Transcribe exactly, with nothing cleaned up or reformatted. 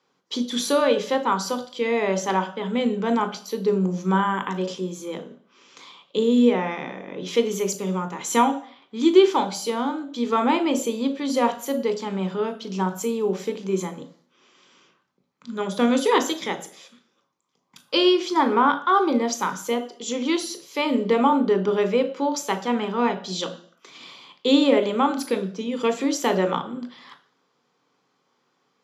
Puis tout ça est fait en sorte que ça leur permet une bonne amplitude de mouvement avec les îles. Et euh, il fait des expérimentations. L'idée fonctionne, puis il va même essayer plusieurs types de caméras puis de lentilles au fil des années. Donc, c'est un monsieur assez créatif. Et finalement, en mille neuf cent sept, Julius fait une demande de brevet pour sa caméra à pigeons. Et euh, les membres du comité refusent sa demande